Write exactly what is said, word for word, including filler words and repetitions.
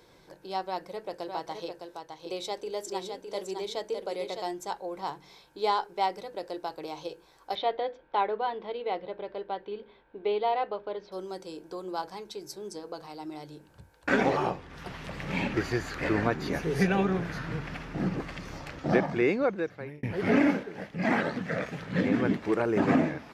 या व्याघ्र प्रकल्पात आहे प्रकल्पात आहे देशातीलच नाही तर विदेशातील पर्यटकांचा ओढा या व्याघ्र प्रकल्पाकडे आहे। अशातच ताडोबा अंधारी व्याघ्र प्रकल्पातील बेलारा बफर झोनमध्ये दोन वाघांची झुंज बघायला मिळाली। This is too much. They're playing or they're fighting? Game पूरा ले रहे हैं।